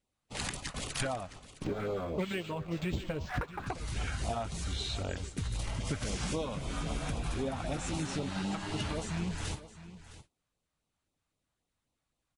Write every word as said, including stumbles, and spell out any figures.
Ja. Ja. Und nehmen auch nur dich fest. Ach du Scheiße. So. Ja, erste Mission abgeschlossen.